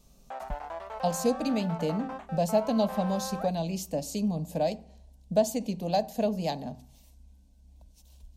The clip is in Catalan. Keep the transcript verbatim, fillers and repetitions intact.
El seu primer intent, basat en el famós psicoanalista Sigmund Freud, va ser titulat Freudiana.